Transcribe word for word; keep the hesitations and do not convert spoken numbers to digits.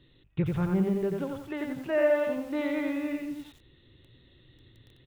Gefangen in der Sucht, lebenslänglich.